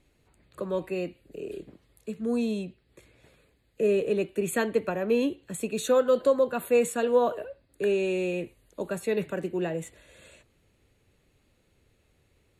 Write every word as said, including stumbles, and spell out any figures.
como que eh, es muy eh, electrizante para mí, así que yo no tomo café salvo eh, ocasiones particulares.